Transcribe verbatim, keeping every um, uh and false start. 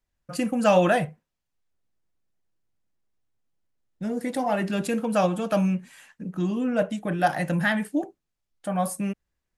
Chiên không dầu đấy. Ừ, thế cho vào lò chiên không dầu cho tầm, cứ lật đi quật lại tầm hai mươi phút cho nó